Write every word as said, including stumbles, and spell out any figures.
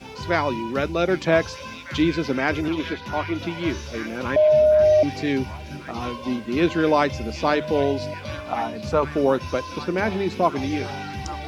value. Red letter text, Jesus, imagine he was just talking to you. Amen. I to uh, the, the Israelites, the disciples, uh, and so forth. But just imagine he's talking to you.